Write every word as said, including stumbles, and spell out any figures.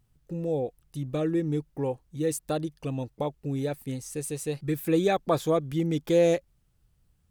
Kumo tiba lue meklo ia study kelaman kpakun ia fin sesese befle ia kpasoa bie meke